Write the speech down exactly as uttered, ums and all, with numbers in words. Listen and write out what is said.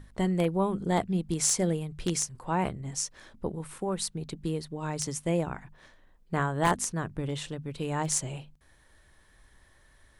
Then they won't let me be silly in peace and quietness, but will force me to be as wise as they are. Now that's not British liberty, I say.